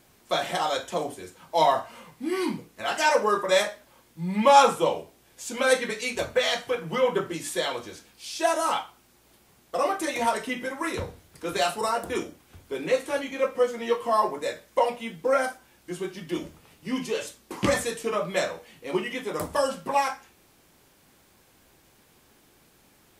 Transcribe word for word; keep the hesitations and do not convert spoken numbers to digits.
for halitosis, or, mm, and I got a word for that, muzzle. Smell like you've been eating the Badfoot wildebeest sandwiches. Shut up. But I'm going to tell you how to keep it real, because that's what I do. The next time you get a person in your car with that funky breath, this is what you do. You just press it to the metal. And when you get to the first block,